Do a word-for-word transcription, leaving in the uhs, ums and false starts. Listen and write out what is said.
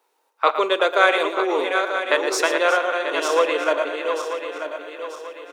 hakkunde Dakar e Mbour hende Sandiara ene waɗi labbi ɗiɗo